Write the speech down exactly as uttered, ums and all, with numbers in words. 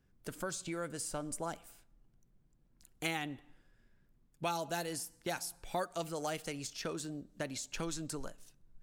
the first year of his son's life. And while that is, yes, part of the life that he's chosen, that he's chosen to live,